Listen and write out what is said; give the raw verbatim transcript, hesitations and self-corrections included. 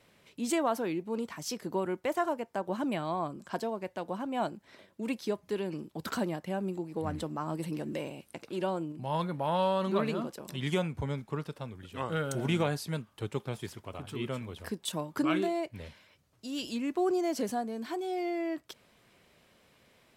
이제 와서 일본이 다시 그거를 뺏어가겠다고 하면, 가져가겠다고 하면 우리 기업들은 어떡하냐, 대한민국 이거 완전 망하게 생겼네, 약간 이런 망하게 망하는 거 아니야? 거죠. 일견 보면 그럴듯한 논리죠. 어. 네. 우리가 했으면 저쪽도 할 수 있을 거다. 그쵸, 이런 그쵸. 거죠. 그렇죠. 근데 네. 이 일본인의 재산은 한일